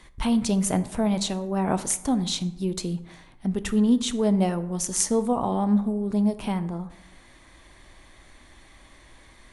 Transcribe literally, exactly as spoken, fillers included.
Paintings and furniture were of astonishing beauty, and between each window was a silver arm holding a candle.